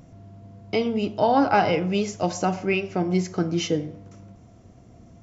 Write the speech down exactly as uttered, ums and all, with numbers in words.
and we all are at risk of suffering from this condition